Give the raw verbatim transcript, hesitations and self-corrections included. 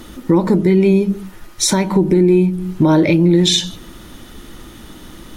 Rockabilly, Psychobilly, mal Englisch.